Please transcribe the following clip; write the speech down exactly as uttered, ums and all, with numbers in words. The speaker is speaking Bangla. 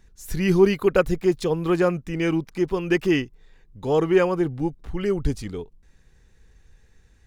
শ্রীহরিকোটা থেকে চন্দ্রযান তিনের উৎক্ষেপণ দেখে গর্বে আমাদের বুক ফুলে উঠেছিল।